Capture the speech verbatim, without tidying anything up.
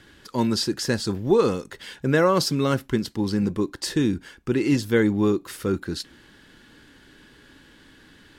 on the success of work. And there are some life principles in the book too, but it is very work-focused.